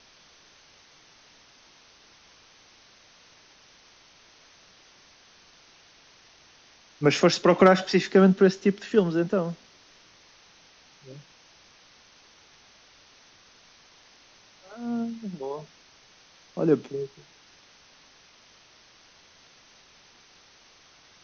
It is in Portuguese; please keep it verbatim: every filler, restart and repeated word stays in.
Mas foste procurar especificamente por esse tipo de filmes, então? Ah, boa. Olha,